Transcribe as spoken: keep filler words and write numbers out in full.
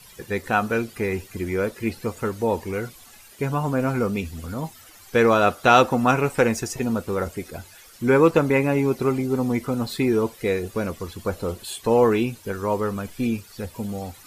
de Campbell que escribió de Christopher Vogler, que es más o menos lo mismo, ¿no? Pero adaptado con más referencias cinematográficas. Luego también hay otro libro muy conocido que, bueno, por supuesto, Story, de Robert McKee, es como